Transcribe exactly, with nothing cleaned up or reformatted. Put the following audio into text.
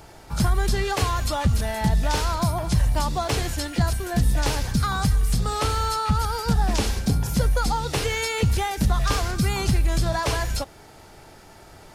Coming to your heart, but mad low. Competition, just listen. I'm smooth. Sister O G, gangsta R and B, kicking to that West Coast.